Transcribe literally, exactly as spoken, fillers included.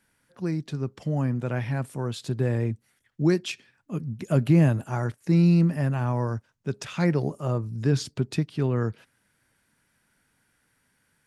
To the poem that I have for us today, which again, our theme and our the title of this particular